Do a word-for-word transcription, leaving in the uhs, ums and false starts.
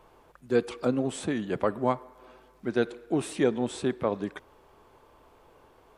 d'être annoncé, il n'y a pas que moi, mais d'être aussi annoncé par des